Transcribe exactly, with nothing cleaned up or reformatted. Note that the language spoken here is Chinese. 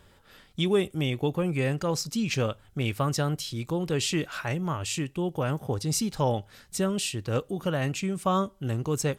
一位美国官员告诉记者，美方将提供的是海马式多管火箭系统，将使得乌克兰军方能够在